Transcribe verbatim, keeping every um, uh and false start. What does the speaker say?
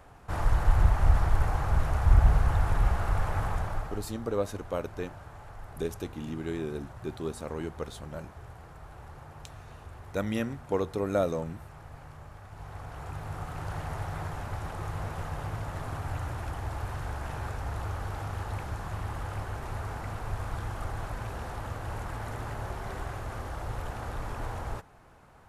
Pero siempre va a ser parte de este equilibrio y de, de tu desarrollo personal. También, por otro lado,